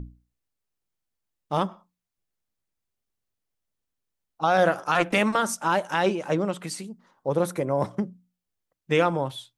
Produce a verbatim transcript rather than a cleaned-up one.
Ah, a ver, hay temas, hay, hay, hay unos que sí, otros que no. Digamos.